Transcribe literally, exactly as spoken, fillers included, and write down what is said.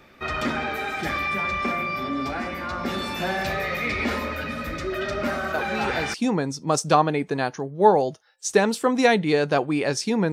That we as humans must dominate the natural world stems from the idea that we as humans